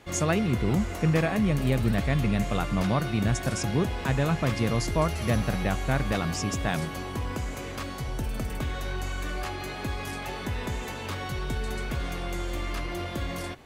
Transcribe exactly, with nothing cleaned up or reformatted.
Selain itu, kendaraan yang ia gunakan dengan plat nomor dinas tersebut adalah Pajero Sport dan terdaftar dalam sistem